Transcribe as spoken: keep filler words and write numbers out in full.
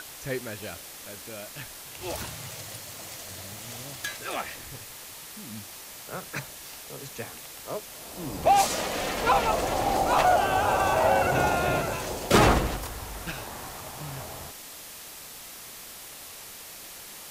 Tape measure. Let's do it. hmm. Oh, what is jam? Oh. Hmm. Oh!